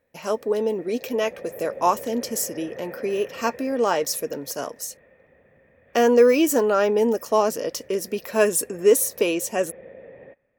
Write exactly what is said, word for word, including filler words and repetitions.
help women reconnect with their authenticity and create happier lives for themselves. And the reason I'm in the closet is because this space has